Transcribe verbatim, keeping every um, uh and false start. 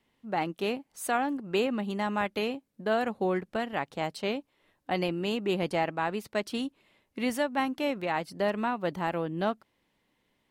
બેંકે સળંગ બે મહિના માટે દર હોલ્ડ પર રાખ્યા છે અને મે બે હજાર બાવીસ પછી રિઝર્વ બેંકે વ્યાજદરમાં વધારો ન